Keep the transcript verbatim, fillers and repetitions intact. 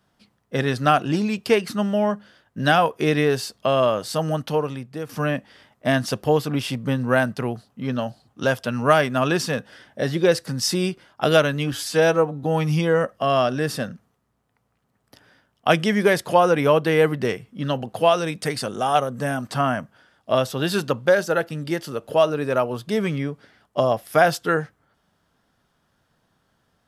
It is not Lily Cakes no more. Now it is uh someone totally different, and supposedly she's been ran through, you know, left and right. Now listen, as you guys can see, I got a new setup going here. Uh, listen, I give you guys quality all day, every day, you know, but quality takes a lot of damn time. Uh, so this is the best that I can get to the quality that I was giving you, uh, faster.